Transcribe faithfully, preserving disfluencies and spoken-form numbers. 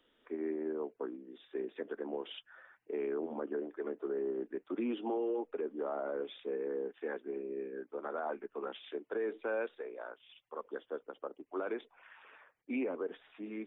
que pois eh, sempre temos eh, un maior incremento de, de turismo previo ás eh, ceas de, do Nadal de todas as empresas e as propias festas particulares, e a ver si